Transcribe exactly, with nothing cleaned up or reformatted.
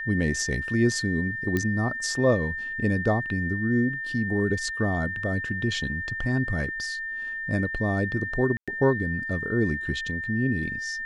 we may safely assume it was not slow in adopting the rude keyboard ascribed by tradition to panpipes and applied to the portable organ of early Christian communities.